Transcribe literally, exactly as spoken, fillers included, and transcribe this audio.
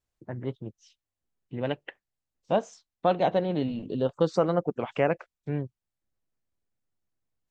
البريتميتس، خلي بالك. بس فارجع تاني لل- للقصه اللي انا كنت بحكيها لك. مم.